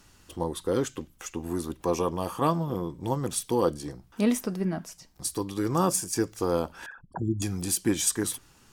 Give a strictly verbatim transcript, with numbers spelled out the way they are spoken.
Могу сказать, что, чтобы вызвать пожарную охрану, номер сто один. Или сто двенадцать. сто двенадцать – это едино-диспетчерская служба.